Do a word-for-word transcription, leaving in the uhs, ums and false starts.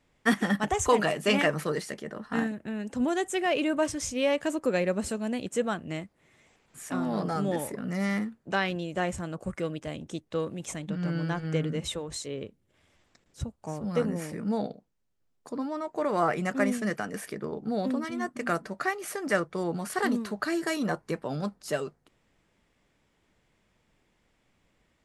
まあ確か今回、前回にね、もそうでしたけど、はい。うんうん、友達がいる場所、知り合い、家族がいる場所がね、一番ね、あの、そうなんですもよね。う、第二、第三の故郷みたいにきっとミキさんにうーとってはもうなってるでん、しょうし、そっか、そうでも、なんですよ。もう、子供の頃は田舎に住んうん、でたんですけど、もう大うんう人になってからん都会に住んじゃうと、もうさらうん。うん。に都会がいいなってやっぱ思っちゃう